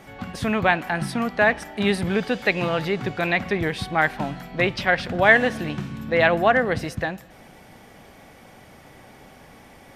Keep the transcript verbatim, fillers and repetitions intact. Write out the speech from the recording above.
Sunuband and Sunutax use Bluetooth technology to connect to your smartphone. They charge wirelessly, they are water resistant,